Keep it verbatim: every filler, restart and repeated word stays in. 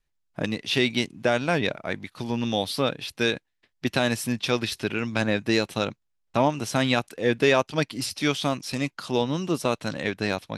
Hani şey ge- derler ya, ay bir klonum olsa işte bir tanesini çalıştırırım, ben evde yatarım. Tamam da sen yat, evde yatmak istiyorsan senin klonun da zaten evde yatmak